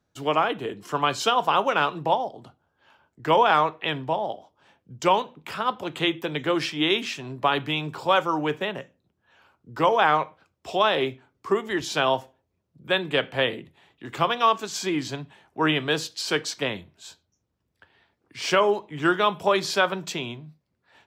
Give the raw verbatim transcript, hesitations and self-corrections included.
is what I did. For myself, I went out and balled. Go out and ball. Don't complicate the negotiation by being clever within it. Go out, play, prove yourself, then get paid. You're coming off a season where you missed six games. Show you're going to play seventeen.